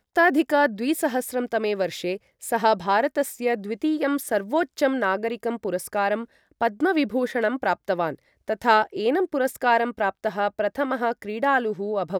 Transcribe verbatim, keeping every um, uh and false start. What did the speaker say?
सप्ताधिक द्विसहस्रं तमे वर्षे सः भारतस्य द्वितीयं सर्वोच्चं नागरिकं पुरस्कारं पद्मविभूषणं प्राप्तवान्, तथा एनं पुरस्कारं प्राप्तः प्रथमः क्रीडालुः अभवत्।